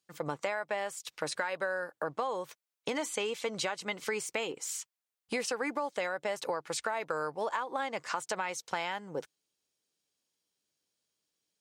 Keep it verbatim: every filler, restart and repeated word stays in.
from a therapist, prescriber, or both in a safe and judgment-free space. Your Cerebral therapist or prescriber will outline a customized plan with